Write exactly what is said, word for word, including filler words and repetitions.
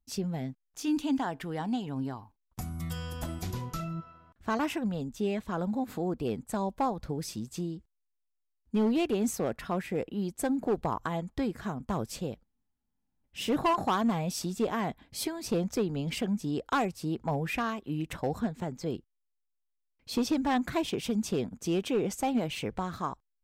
新闻今天的主要内容有：法拉盛缅街法轮功服务点遭暴徒袭击；纽约连锁超市与增雇保安对抗盗窃；拾荒华南袭击案凶嫌罪名升级二级谋杀与仇恨犯罪；学前班开始申请，截至三月十八号。